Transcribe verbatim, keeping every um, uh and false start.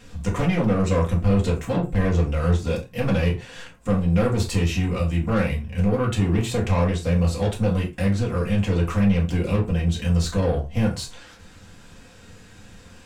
The cranial nerves are composed of twelve pairs of nerves that emanate from the nervous tissue of the brain. In order to reach their targets, they must ultimately exit or enter the cranium through openings in the skull. Hence,